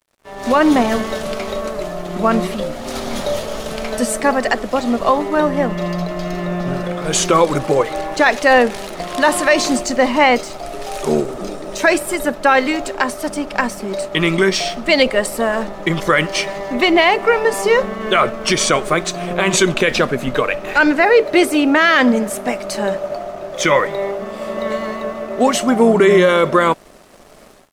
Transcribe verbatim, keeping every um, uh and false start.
One male, one female. Discovered at the bottom of Old Well Hill. Let's start with a boy. Jack Doe. Lacerations to the head. Oh. Traces of dilute acetic acid. In English? Vinegar, sir. In French? Vinaigre, monsieur? Oh, just salt, thanks. And some ketchup if you got it. I'm a very busy man, Inspector. Sorry. What's with all the uh, brown...